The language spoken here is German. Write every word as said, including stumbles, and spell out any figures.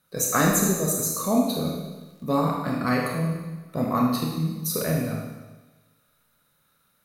Das Einzige, was es konnte, war ein Icon beim Antippen zu ändern.